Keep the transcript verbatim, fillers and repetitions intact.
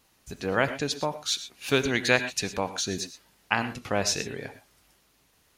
the director's box, further executive boxes, and the press area.